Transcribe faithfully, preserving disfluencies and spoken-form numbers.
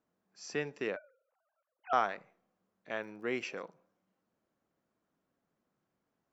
Cynthia, Ty, and Rachel.